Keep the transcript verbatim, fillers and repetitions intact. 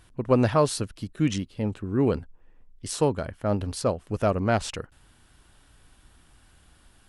But when the house of Kikuji came to ruin, Isogai found himself without a master.